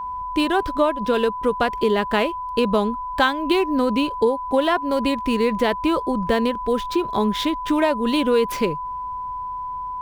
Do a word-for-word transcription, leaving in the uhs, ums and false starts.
তীরথগড় জলপ্রপাত এলাকায় এবং কাঙ্গের নদী ও কোলাব নদীর তীরের জাতীয় উদ্যানের পশ্চিম অংশে চূড়াগুলি রয়েছে।